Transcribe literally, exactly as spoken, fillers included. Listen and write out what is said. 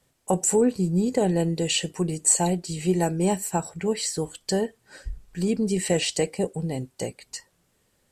Obwohl die niederländische Polizei die Villa mehrfach durchsuchte, blieben die Verstecke unentdeckt.